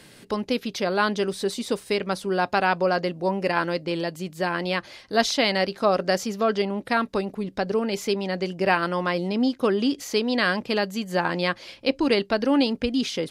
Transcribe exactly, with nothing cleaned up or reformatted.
Il pontefice all'Angelus si sofferma sulla parabola del buon grano e della zizzania. La scena, ricorda, si svolge in un campo in cui il padrone semina del grano, ma il nemico lì semina anche la zizzania. Eppure il padrone impedisce